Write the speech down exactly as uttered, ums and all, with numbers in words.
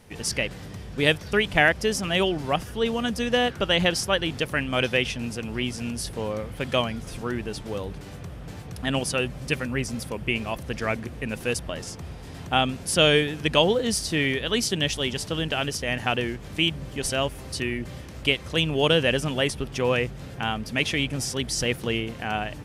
escape. We have three characters, and they all roughly want to do that, but they have slightly different motivations and reasons for, for going through this world, and also different reasons for being off the drug in the first place. Um, so the goal is to, at least initially, just to learn to understand how to feed yourself, to get clean water that isn't laced with joy, um, to make sure you can sleep safely, uh,